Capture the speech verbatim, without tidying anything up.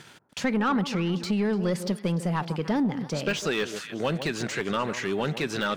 trigonometry to your list of things that have to get done that day. Especially if one kid's in trigonometry, one kid's in algebra,